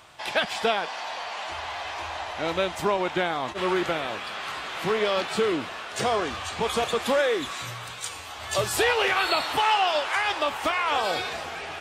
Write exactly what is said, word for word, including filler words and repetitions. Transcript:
Catch that. And then throw it down. The rebound. Three on two. Curry puts up the three. Ezeli on the follow and the foul.